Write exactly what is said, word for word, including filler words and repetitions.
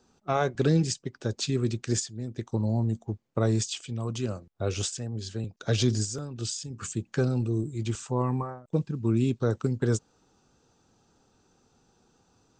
Há grande expectativa de crescimento econômico para este final de ano. A Juscemes vem agilizando, simplificando e de forma a contribuir para que o empresário